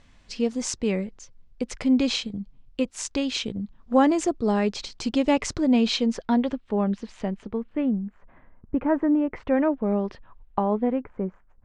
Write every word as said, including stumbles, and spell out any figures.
of the spirit, its condition, its station, one is obliged to give explanations under the forms of sensible things, because in the external world all that exists